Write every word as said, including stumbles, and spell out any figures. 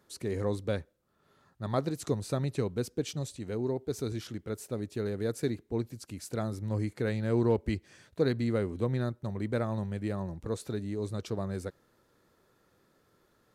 hrozbe. Na madridskom samite o bezpečnosti v Európe sa zišli predstavitelia viacerých politických strán z mnohých krajín Európy, ktoré bývajú v dominantnom liberálnom mediálnom prostredí označované za